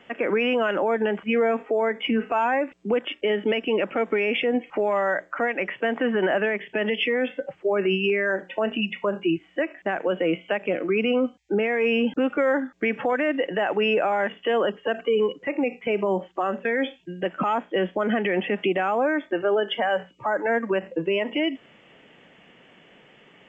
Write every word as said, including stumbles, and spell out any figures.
Second reading on Ordinance zero four two five, which is making appropriations for current expenses and other expenditures for the year twenty twenty-six. That was a second reading. Mary Bucher reported that we are still accepting picnic table sponsors. The cost is one hundred fifty dollars. The village has partnered with Vantage.